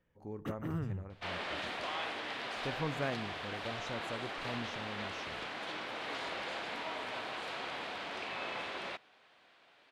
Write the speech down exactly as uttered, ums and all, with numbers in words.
گربم کنار پا. تلفن زنگ می‌خوره. وحشت زده پا میشم و نشد.